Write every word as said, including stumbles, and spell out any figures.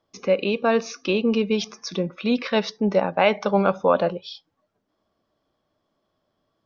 ist der Ebals Gegengewicht zu den Fliehkräften der Erweiterung erforderlich.